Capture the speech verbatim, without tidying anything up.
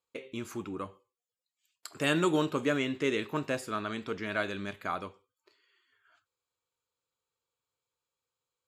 in futuro, tenendo conto ovviamente del contesto e dell'andamento generale del mercato.